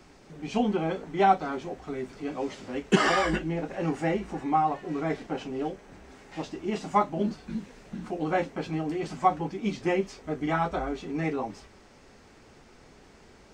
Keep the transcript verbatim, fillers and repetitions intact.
bijzondere bejaardenhuizen opgeleverd hier in Oosterbeek. Vooral niet meer het N O V voor voormalig onderwijspersoneel. Het was de eerste vakbond voor onderwijspersoneel, de eerste vakbond die iets deed met bejaardenhuizen in Nederland.